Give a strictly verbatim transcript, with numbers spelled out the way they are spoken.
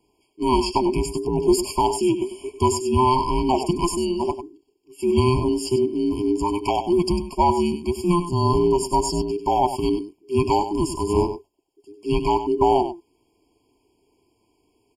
äh, stand jetzt der Beschluss quasi, dass wir äh, nach dem Essen viele uns hinten in so eine Gartenhütte quasi geführt haben. Das war so die Bar für den Biergarten ist, also die Biergartenbar.